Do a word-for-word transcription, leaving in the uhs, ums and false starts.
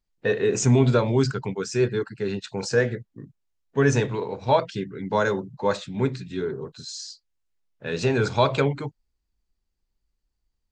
é, esse mundo da música com você, ver o que que a gente consegue. Por exemplo, o rock, embora eu goste muito de outros é, gêneros, rock é um que eu